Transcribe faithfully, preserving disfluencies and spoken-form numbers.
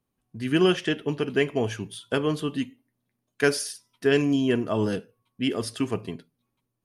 Die Villa steht unter Denkmalschutz, ebenso die Kastanienallee, wie als Zufahrt dient.